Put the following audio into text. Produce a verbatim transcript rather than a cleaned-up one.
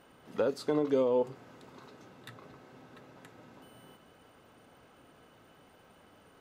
that's gonna go